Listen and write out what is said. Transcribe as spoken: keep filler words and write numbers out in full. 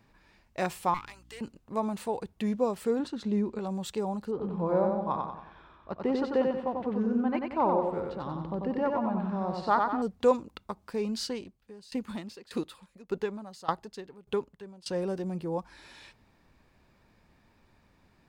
erfaring, den, hvor man får et dybere følelsesliv, eller måske ovenikøbet en højere moral. Og det er så den form for viden, man ikke kan overføre til andre. Og det er der, hvor man har sagt noget dumt, og kan indse, se på ansigtsudtrykket på det, man har sagt det til. Det var dumt, det man sagde, eller det man gjorde.